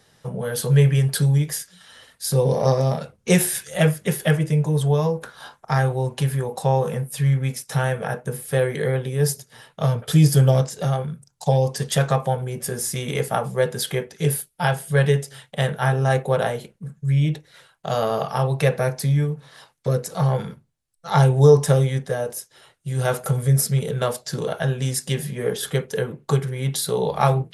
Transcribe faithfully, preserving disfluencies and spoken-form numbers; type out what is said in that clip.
somewhere. So maybe in two weeks. So uh, if ev if everything goes well, I will give you a call in three weeks' time at the very earliest. Um, please do not um, call to check up on me to see if I've read the script. If I've read it and I like what I read, uh, I will get back to you. But um, I will tell you that you have convinced me enough to at least give your script a good read. So I will